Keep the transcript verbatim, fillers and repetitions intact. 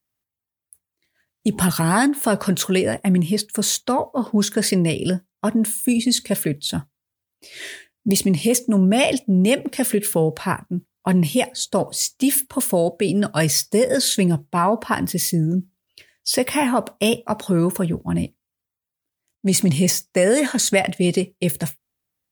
I paraden for at kontrollere, at min hest forstår og husker signalet, og den fysisk kan flytte sig. Hvis min hest normalt nemt kan flytte forparten, og den her står stift på forbenene og i stedet svinger bagparten til siden, så kan jeg hoppe af og prøve fra jorden af. Hvis min hest stadig har svært ved det efter